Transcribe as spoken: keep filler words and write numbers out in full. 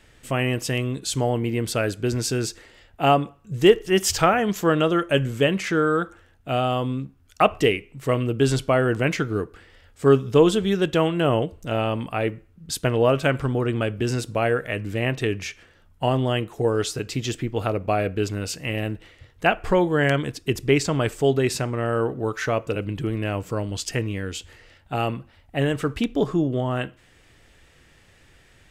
financing small and medium-sized businesses. Um, th- it's time for another adventure um, update from the Business Buyer Adventure Group. For those of you that don't know, um, I spend a lot of time promoting my Business Buyer Advantage online course that teaches people how to buy a business. And that program, it's it's based on my full-day seminar workshop that I've been doing now for almost ten years. Um, and then for people who want